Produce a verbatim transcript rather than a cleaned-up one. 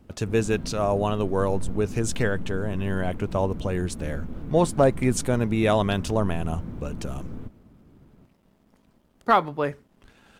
to visit uh, one of the worlds with his character and interact with all the players there. Most likely it's going to be Elemental or Mana, but... Um, Probably.